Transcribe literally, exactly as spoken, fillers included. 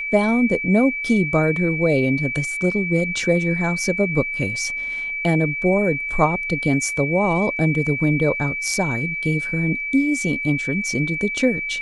found that no key barred her way into this little red treasure house of a bookcase, and a board propped against the wall under the window outside gave her an easy entrance into the church.